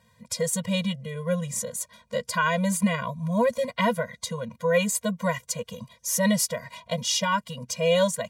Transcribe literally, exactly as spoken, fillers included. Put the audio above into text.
Anticipated new releases. The time is now, more than ever, to embrace the breathtaking, sinister, and shocking tales that